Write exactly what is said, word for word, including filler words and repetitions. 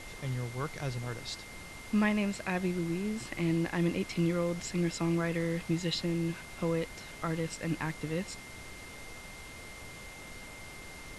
and your work as an artist. My name's Abby Louise, and I'm an eighteen-year-old singer-songwriter, musician, poet, artist, and activist.